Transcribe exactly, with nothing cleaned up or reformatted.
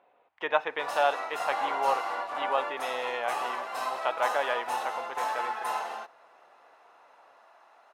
¿Qué te hace pensar esta keyword igual tiene aquí mucha traca y hay mucha competencia dentro?